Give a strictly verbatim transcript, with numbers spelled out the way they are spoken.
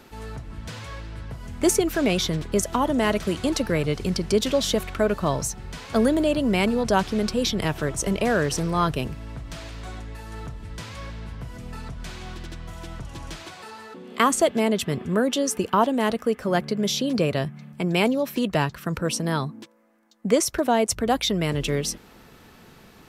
This information is automatically integrated into digital shift protocols, eliminating manual documentation efforts and errors in logging. Asset management merges the automatically collected machine data and manual feedback from personnel. This provides production managers